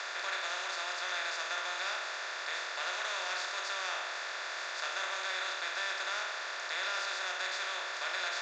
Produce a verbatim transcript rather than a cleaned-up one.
పదమూడవ వార్షికోత్సవ సందర్భంగా ఈరోజు పెద్ద ఎత్తున టేల్ అసోసియేషన్ అధ్యక్షులు బండి లక్ష్మీ